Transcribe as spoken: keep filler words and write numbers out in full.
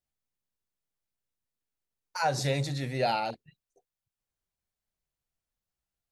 Agente de viagem.